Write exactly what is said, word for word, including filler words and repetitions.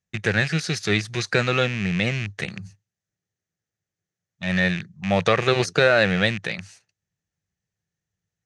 Internet justo estoy buscándolo en mi mente, en el motor de búsqueda de mi mente.